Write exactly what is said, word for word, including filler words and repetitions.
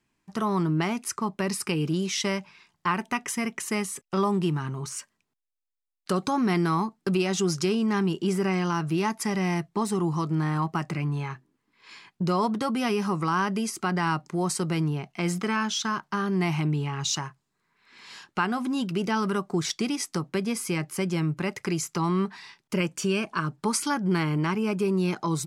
Trón Mécko-Perskej ríše Artaxerxes Longimanus. Toto meno viažu s dejinami Izraela viaceré pozoruhodné opatrenia. Do obdobia jeho vlády spadá pôsobenie Ezdráša a Nehemiáša. Panovník vydal v roku štyristopäťdesiatsedem pred Kristom tretie a posledné nariadenie o